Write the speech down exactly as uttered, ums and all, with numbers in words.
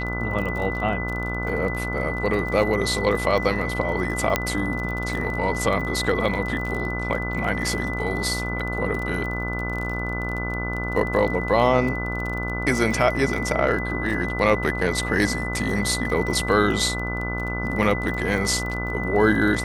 one of all time. Yeah, that would have that would have solidified them as probably a top two team of all time. Just because I know people like ninety-six Bulls like quite a bit. But bro, LeBron, his entire his entire career, he went up against crazy teams. You know, the Spurs. He went up against the Warriors.